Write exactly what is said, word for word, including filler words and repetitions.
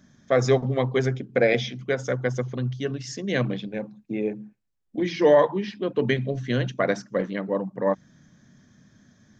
fazer alguma coisa que preste com essa, com essa franquia nos cinemas, né? Porque os jogos, eu estou bem confiante, parece que vai vir agora um próximo